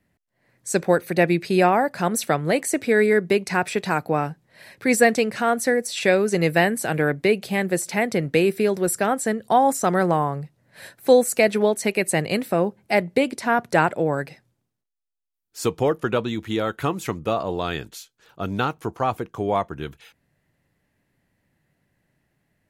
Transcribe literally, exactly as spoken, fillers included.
Support for W P R comes from Lake Superior Big Top Chautauqua, presenting concerts, shows, and events under a big canvas tent in Bayfield, Wisconsin all summer long. Full schedule, tickets, and info at big top dot org. Support for W P R comes from The Alliance, a not-for-profit cooperative